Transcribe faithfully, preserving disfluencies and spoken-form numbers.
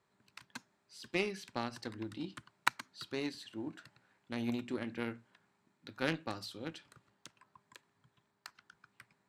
space passwd space root. Now you need to enter the current password.